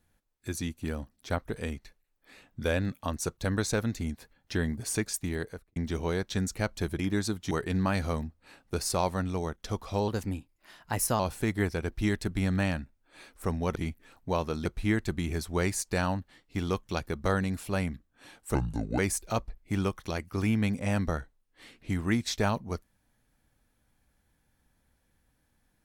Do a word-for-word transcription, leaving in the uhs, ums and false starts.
Ezekiel chapter eight. Then, on September seventeenth, during the sixth year of King Jehoiachin's captivity, leaders of Judah were in my home. The sovereign Lord took hold of me. I saw a figure that appeared to be a man. From what he, while the appeared to be his waist down, he looked like a burning flame. From the waist up, he looked like gleaming amber. He reached out with